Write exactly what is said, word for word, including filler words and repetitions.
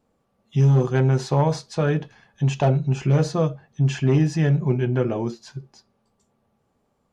Ihrer Renaissancezeit entstanden Schlösser in Schlesien und in der Lausitz.